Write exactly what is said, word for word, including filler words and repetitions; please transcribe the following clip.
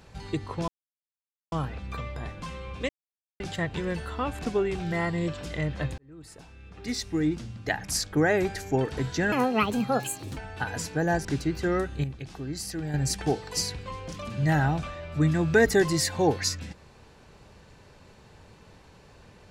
a quiet companion. Many can even comfortably manage an Appaloosa. This breed that's great for a general riding horse, as well as competitor in equestrian sports. Now we know better this horse.